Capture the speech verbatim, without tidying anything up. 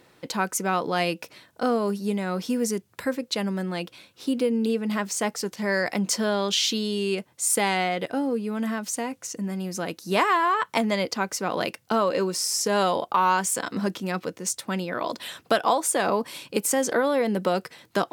It talks about like, oh, you know, he was a perfect gentleman. Like, he didn't even have sex with her until she said, oh, you want to have sex? And then he was like, yeah. And then it talks about like, oh, it was so awesome hooking up with this twenty-year-old. But also, it says earlier in the book, the